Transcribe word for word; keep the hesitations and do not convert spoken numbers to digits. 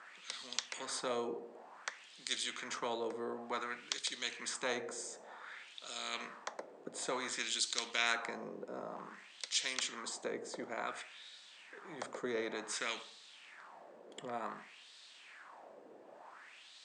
also gives you control over whether, if you make mistakes, um, it's so easy to just go back and um, change the mistakes you have, you've created. So, um,